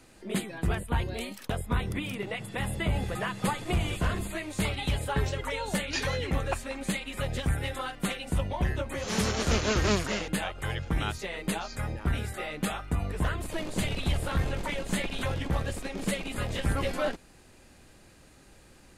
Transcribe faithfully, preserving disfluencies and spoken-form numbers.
Me dressed like me, just might be the next best thing, but not quite me. I'm Slim Shady, yes I'm the real Shady. All you other Slim Shadys are just imitating, so won't the real stand up, please stand up, please stand up. Cause I'm Slim Shady, yes I'm the real Shady. All you other Slim Shadys are just imitating.